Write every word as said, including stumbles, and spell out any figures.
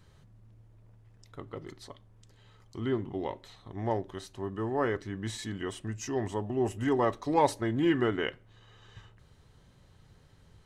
как говорится. Линдблад. Малквист выбивает Ебесилья с мечом. Заблос делает классный Нимели.